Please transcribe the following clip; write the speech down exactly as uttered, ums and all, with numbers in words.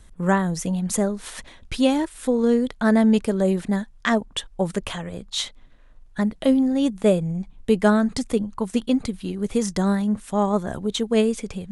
Rousing himself, Pierre followed Anna Mikhaïlovna out of the carriage, and only then began to think of the interview with his dying father which awaited him.